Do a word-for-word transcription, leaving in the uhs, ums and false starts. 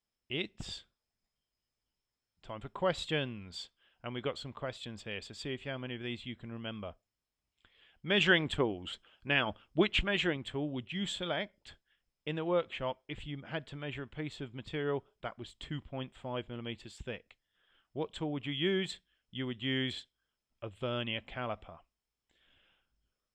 It's time for questions. And we've got some questions here. So see if how many of these you can remember. Measuring tools. Now, which measuring tool would you select in the workshop if you had to measure a piece of material that was two point five millimeters thick? What tool would you use? You would use a vernier caliper.